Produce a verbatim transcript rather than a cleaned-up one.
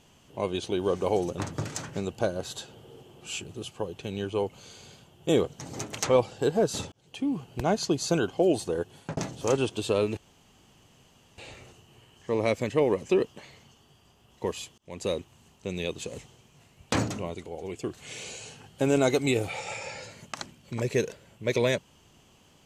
obviously rubbed a hole in in the past. Shit, this is probably ten years old. Anyway, well, it has two nicely centered holes there, so I just decided to drill a half inch hole right through it. Of course, one side, then the other side. Don't have to go all the way through. And then I got me a make it make a lamp